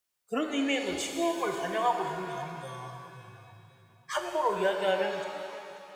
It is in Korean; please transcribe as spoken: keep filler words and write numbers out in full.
그런 의미에서 치료업을 반영하고 있는 게 아닌가. 함부로 이야기하면